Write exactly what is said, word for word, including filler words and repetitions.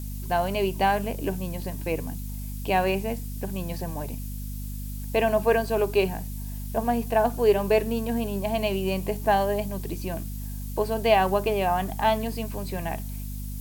Dado inevitable, los niños se enferman, que a veces los niños se mueren. Pero no fueron solo quejas. Los magistrados pudieron ver niños y niñas en evidente estado de desnutrición, pozos de agua que llevaban años sin funcionar